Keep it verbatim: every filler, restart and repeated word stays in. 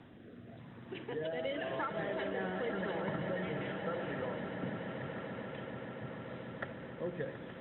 That is proper technical placement. Okay.